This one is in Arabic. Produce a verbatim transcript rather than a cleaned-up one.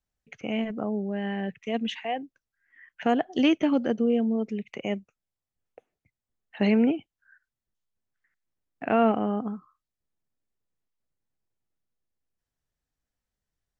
اكتئاب او آه، اكتئاب مش حاد، فلا ليه تاخد ادوية مضاد للاكتئاب؟ فاهمني؟ اه اه اه.